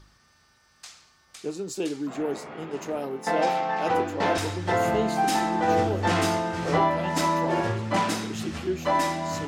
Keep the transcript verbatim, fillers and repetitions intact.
It doesn't say to rejoice in the trial itself, at the trial, but when you face the joy, all kinds of trials, persecution,